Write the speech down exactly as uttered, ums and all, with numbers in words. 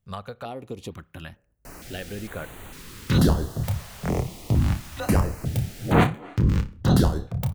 म्हाका कार्ड करचें पडटलें, लायब्ररी कार्ड.